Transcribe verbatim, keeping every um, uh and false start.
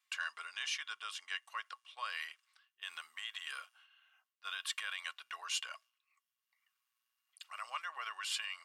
term, but an issue that doesn't get quite the play in the media that it's getting at the doorstep. And I wonder whether we're seeing